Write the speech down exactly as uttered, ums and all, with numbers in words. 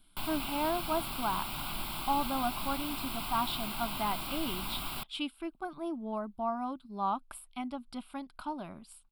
Her hair was black, although according to the fashion of that age, she frequently wore borrowed locks and of different colors.